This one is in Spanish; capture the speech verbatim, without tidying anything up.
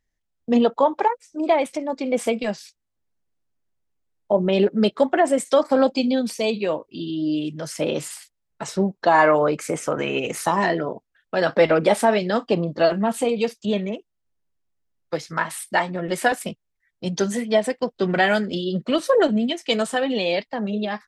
¿Me lo compras? Mira, este no tiene sellos. O me, me compras esto, solo tiene un sello y no sé, es azúcar o exceso de sal o... Bueno, pero ya saben, ¿no? Que mientras más sellos tiene, pues más daño les hace. Entonces ya se acostumbraron, e incluso los niños que no saben leer también ya